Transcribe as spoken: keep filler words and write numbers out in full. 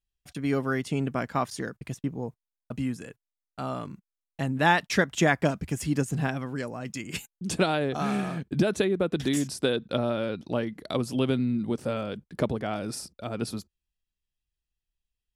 have to be over eighteen to buy cough syrup because people abuse it. Um, and that tripped Jack up because he doesn't have a real I D. Did I uh, did I tell you about the dudes that uh, like I was living with uh, a couple of guys? Uh, this was